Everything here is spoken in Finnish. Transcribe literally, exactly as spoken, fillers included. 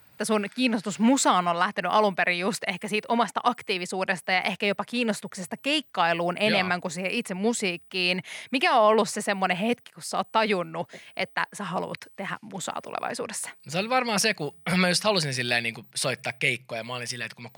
että sun kiinnostus musaan on lähtenyt alun perin just ehkä siitä omasta aktiivisuudesta ja ehkä jopa kiinnostuksesta keikkailuun enemmän Joo. kuin siihen itse musiikkiin. Mikä on ollut se semmoinen hetki, kun sä oot tajunnut, että sä haluat tehdä musaa tulevaisuudessa? Se oli varmaan se, kun mä just halusin silleen niin kuin soittaa keikkoja. Mä olin silleen, että kun mä